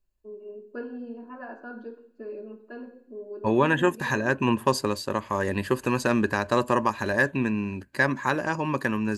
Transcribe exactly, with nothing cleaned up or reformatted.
كل حلقة سبجكت مختلف هو انا والدنيا شفت حلقات جميلة. منفصلة الصراحة، يعني شفت مثلا بتاع تلات اربع حلقات من كام حلقة هم كانوا